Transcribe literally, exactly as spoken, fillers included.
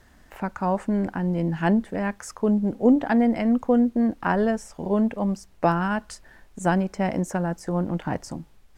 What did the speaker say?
verkaufen an den Handwerkskunden und an den Endkunden alles rund ums Bad, Sanitärinstallation und Heizung.